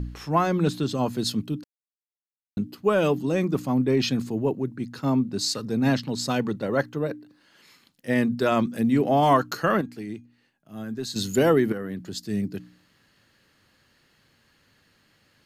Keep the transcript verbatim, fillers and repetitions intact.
Prime Minister's office from two thousand twelve, laying the foundation for what would become the, the National Cyber Directorate. And, um, and you are currently, uh, and this is very, very interesting, the